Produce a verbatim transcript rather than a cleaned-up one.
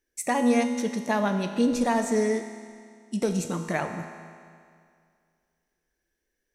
Zdanie przeczytałam je pięć razy i do dziś mam traumę.